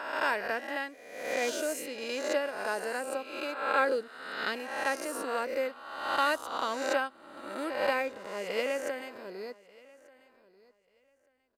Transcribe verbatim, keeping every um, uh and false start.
कार्टांतल्यान फ्रेशो सिग्नेचर गाजराचो केक काडून आनी ताचे सुवातेर पांच पाउचां गुडडाएट भाजलेले चणे घालूं येता?